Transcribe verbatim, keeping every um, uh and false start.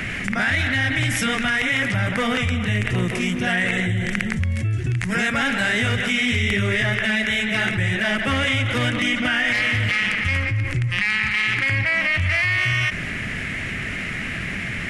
Maina miso maeba boine kokitae Remana yoki oyangani ngamera boi kondi mae